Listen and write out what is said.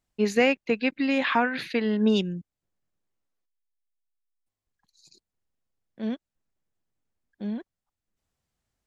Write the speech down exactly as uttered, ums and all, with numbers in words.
عايزاك تجيب لي حرف الميم. م- م-